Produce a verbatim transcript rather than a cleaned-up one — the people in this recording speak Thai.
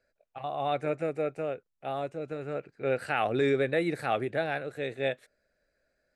อ๋ออ๋อโทษโทษโทษโทษอ๋อโทษโทษโทษเออข่าวลือเป็นได้ยินข่าวผิดถ้างั้นโอเคโอเค